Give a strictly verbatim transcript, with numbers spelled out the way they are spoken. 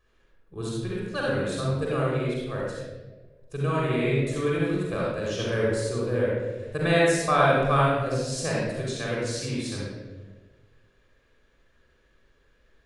was a bit of cleverness on Thénardier's part. Thénardier intuitively felt that Javert was still there. The man spied upon his scent, which never deceives him.